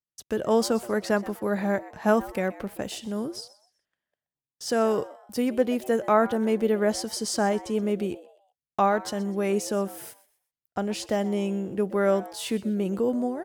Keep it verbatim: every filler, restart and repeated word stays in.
but also, for example, for he- healthcare professionals. So, do you believe that art and maybe the rest of society, maybe art and ways of understanding the world should mingle more?